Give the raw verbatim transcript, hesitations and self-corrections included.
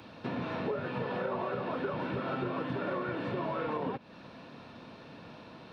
With the